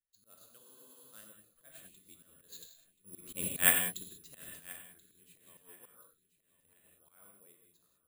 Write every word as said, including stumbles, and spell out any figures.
thus no sign of depression to be noticed when we came back to the tent after finishing our work. It had a wild waiting time.